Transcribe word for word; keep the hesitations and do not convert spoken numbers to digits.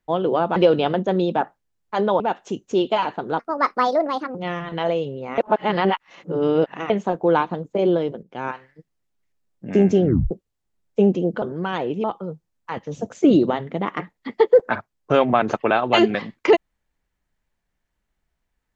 หรือว่าแบบเดี๋ยวเนี้ยมันจะมีแบบถนนแบบชิคๆอะสำหรับพวกแบบวัยรุ่นวัยทำงานอะไรอย่างเงี้ยเพราะอันนั้นอะเอออ่ะเป็นซากุระทั้งเส้นเลยเหมือนกันอืจริงมๆจริงๆก่อนใหม่ที่ก็เอออาจจะสักสี่วันก็ได้อะอ่ะเพิ่มวันสักุระวันหนึ่ง